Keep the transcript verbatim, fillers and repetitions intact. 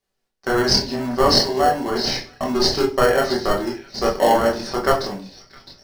There is a universal language understood by everybody, but already forgotten.